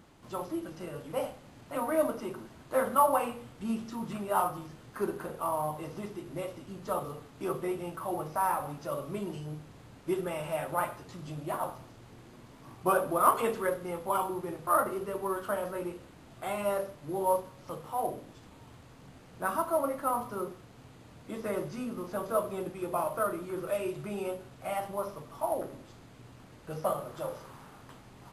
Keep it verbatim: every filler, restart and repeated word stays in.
Josephus tells you that. They were real meticulous. There's no way these two genealogies could have um, existed next to each other if they didn't coincide with each other, meaning this man had right to two genealogies. But what I'm interested in before I move any further is that word translated as was supposed. Now how come when it comes to, it says Jesus himself began to be about thirty years of age, being as was supposed the son of Joseph?